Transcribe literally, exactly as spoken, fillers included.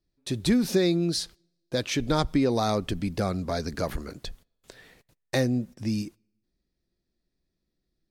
to do things that should not be allowed to be done by the government. And the